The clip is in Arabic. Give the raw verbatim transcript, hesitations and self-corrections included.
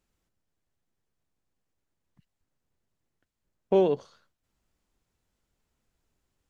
خوخ.